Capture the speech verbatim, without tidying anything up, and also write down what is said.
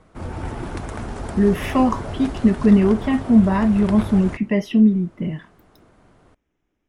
Le fort Pic ne connaît aucun combat durant son occupation militaire.